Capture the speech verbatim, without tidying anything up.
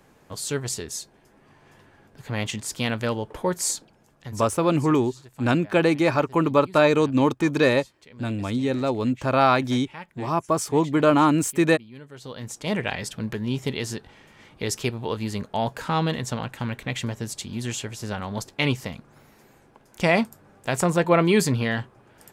services. The command should scan available ports. ಬಸವನ್ ಹುಳು ನನ್ ಕಡೆಗೆ ಹರ್ಕೊಂಡು ಬರ್ತಾ ಇರೋದ್ ನೋಡ್ತಿದ್ರೆ ನಂಗ್ ಮೈಯೆಲ್ಲ ಒಂಥರ ಆಗಿ ವಾಪಸ್ ಹೋಗ್ಬಿಡೋಣ ಅನ್ಸ್ತಿದೆ. Universal and standardized when beneath it is it is capable of using all common and some uncommon connection methods to user services on almost anything. Okay, that sounds like what I'm using here.